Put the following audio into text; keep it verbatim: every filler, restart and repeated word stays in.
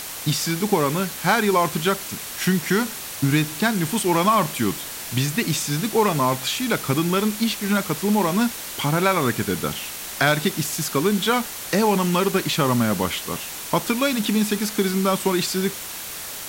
işsizlik oranı her yıl artacaktı. Çünkü üretken nüfus oranı artıyordu. Bizde işsizlik oranı artışıyla kadınların iş gücüne katılma oranı paralel hareket eder. Erkek işsiz kalınca ev hanımları da iş aramaya başlar. Hatırlayın iki bin sekiz krizinden sonra işsizlik